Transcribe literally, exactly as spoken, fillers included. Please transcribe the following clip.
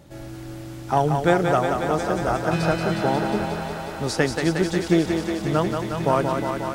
Há um perdão que você dá até um certo ponto, no sentido de que não pode